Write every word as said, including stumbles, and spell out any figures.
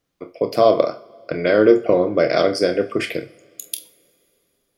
The Poltava, a narrative poem by Alexander Pushkin.